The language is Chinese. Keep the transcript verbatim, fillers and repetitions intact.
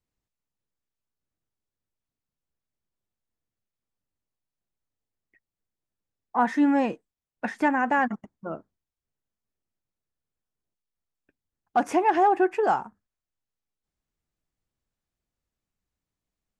哦，是因为呃是加拿大的那个。哦，签证还要求这？